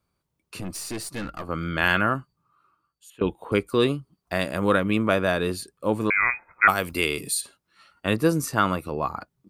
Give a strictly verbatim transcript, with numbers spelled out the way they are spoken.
consistent of a manner so quickly. And, and what I mean by that is over the five days, and it doesn't sound like a lot,